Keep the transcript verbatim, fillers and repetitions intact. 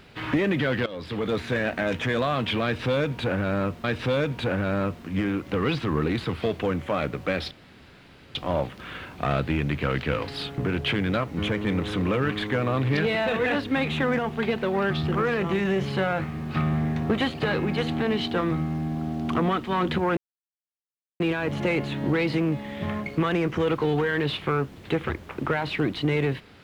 The Indigo Girls are with us here at T L R, July third. Uh, July third, uh, you, there is the release of four point five, the best of uh, the Indigo Girls. A bit of tuning up and checking of some lyrics going on here. Yeah, we're just make sure we don't forget the words to this. We're going to do this, uh, we just uh, we just finished um, a month-long tour in the United States, raising money and political awareness for different grassroots Native